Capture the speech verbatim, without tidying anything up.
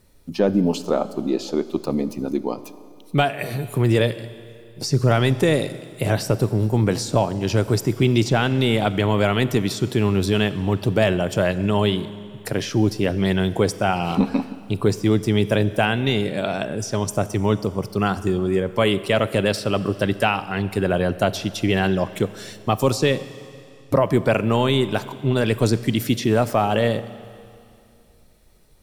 già dimostrato di essere totalmente inadeguate. Beh, come dire, sicuramente era stato comunque un bel sogno, cioè questi quindici anni abbiamo veramente vissuto in un'illusione molto bella, cioè noi cresciuti almeno in questa in questi ultimi trenta anni eh, siamo stati molto fortunati, devo dire. Poi è chiaro che adesso la brutalità anche della realtà ci, ci viene all'occhio, ma forse proprio per noi la, una delle cose più difficili da fare